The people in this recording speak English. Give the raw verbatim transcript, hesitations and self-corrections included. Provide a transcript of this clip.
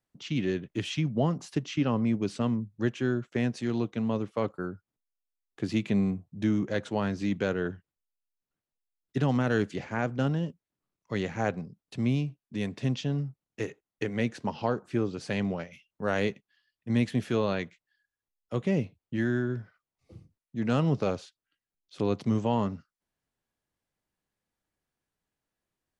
cheated, if she wants to cheat on me with some richer, fancier looking motherfucker because he can do X, Y, and Z better, it don't matter if you have done it or you hadn't. To me, the intention, it it makes my heart feel the same way, right? It makes me feel like, okay, you're you're done with us, so let's move on.